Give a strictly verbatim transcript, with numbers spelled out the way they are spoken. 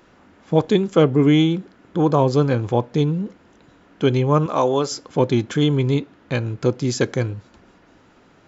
fourteen February two thousand fourteen, twenty one hours forty three minutes and thirty Seconds.